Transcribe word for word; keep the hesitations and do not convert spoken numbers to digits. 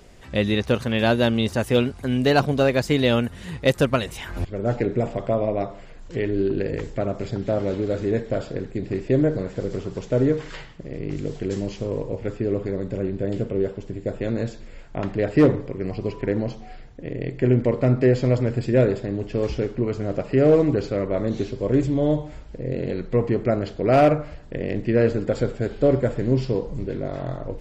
El director general de Administración de la Junta de Castilla y León, Héctor Palencia. Es verdad que el plazo acababa el, eh, para presentar las ayudas directas el quince de diciembre con el cierre presupuestario eh, y lo que le hemos ofrecido lógicamente al Ayuntamiento previa justificación es ampliación, porque nosotros creemos eh, que lo importante son las necesidades. Hay muchos eh, clubes de natación, de salvamento y socorrismo, eh, el propio plan escolar, eh, entidades del tercer sector que hacen uso de la